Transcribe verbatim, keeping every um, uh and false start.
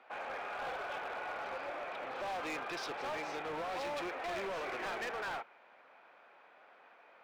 Vardy and disciplining and are rising to it pretty well at the moment.